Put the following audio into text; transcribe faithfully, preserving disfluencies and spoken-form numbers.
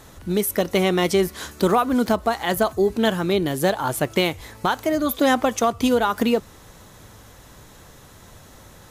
Miss करते हैं matches तो robin Uthappa as a opener हमें नजर आ सकते हैं। बात करें दोस्तों यहाँ पर चौथी और आखिरी